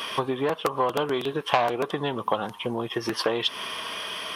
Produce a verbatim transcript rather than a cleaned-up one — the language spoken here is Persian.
مدیریت را وادار به ایجاد تغییراتی نمی‌کند که محیط زیست و اجتماع